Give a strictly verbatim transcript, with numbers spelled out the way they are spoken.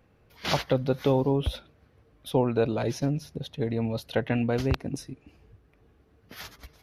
After the Toros sold their license, the stadium was threatened by vacancy.